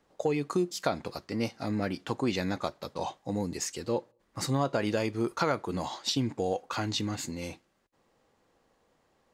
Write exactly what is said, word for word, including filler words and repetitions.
こういう空気感とかってね、あんまり得意じゃなかったと思うんですけど、そのあたりだいぶ科学の進歩を感じますね。